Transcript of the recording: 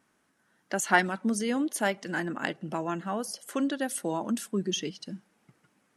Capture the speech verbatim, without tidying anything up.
Das Heimatmuseum zeigt in einem alten Bauernhaus Funde der Vor- und Frühgeschichte.